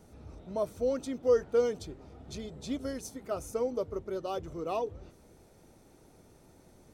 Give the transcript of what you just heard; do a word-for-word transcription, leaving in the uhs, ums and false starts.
uma fonte importante de diversificação da propriedade rural.